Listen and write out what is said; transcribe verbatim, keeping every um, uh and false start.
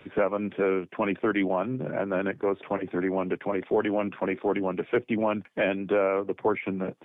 seven to twenty thirty-one, and then it goes twenty thirty-one to twenty forty-one, twenty forty-one to fifty-one, and uh, the portion that